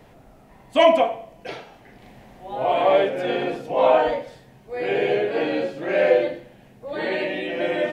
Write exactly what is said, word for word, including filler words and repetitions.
Song time. White is white, red is red, green is